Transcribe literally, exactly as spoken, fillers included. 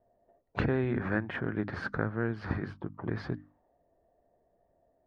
Kay eventually discovers his duplicity